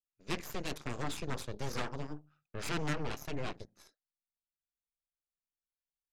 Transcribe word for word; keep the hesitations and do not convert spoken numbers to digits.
Vexé d'être reçu dans ce désordre, le jeune homme la salua vite.